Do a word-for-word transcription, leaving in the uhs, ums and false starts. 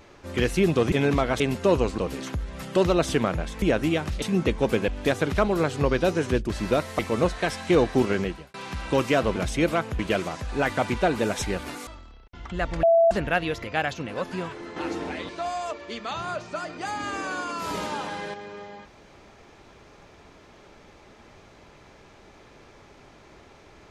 Creciendo en el magazine todos los días, todas las semanas, día a día, en Decope te acercamos las novedades de tu ciudad para que conozcas qué ocurre en ella. Collado de la Sierra, Villalba, la capital de la Sierra. La publicidad en radio es llegar a su negocio hasta el top y más allá.